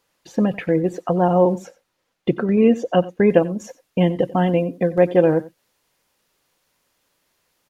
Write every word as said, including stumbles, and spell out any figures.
Symmetries allows degrees of freedoms in defining irregular.